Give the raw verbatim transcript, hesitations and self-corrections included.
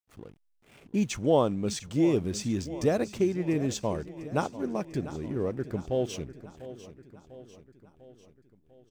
Each one must give as he is dedicated in his heart, not reluctantly or under compulsion.